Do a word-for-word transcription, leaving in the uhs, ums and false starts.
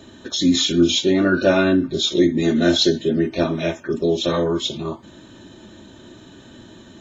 It's Eastern Standard Time. Just leave me a message anytime after those hours and I'll